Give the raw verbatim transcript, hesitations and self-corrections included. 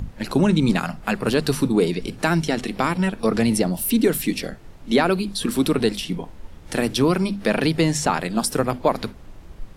Nel Comune di Milano, al progetto Foodwave e tanti altri partner organizziamo Feed Your Future, dialoghi sul futuro del cibo. Tre giorni per ripensare il nostro rapporto